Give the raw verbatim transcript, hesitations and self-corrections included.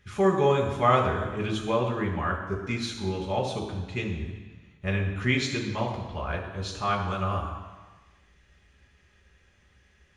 Before going farther, it is well to remark that these schools also continued and increased and multiplied as time went on.